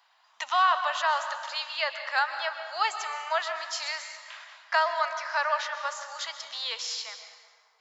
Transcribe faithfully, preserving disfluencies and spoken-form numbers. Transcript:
Два, пожалуйста, привет. Ко мне в гости, мы можем и через колонки хорошие послушать вещи.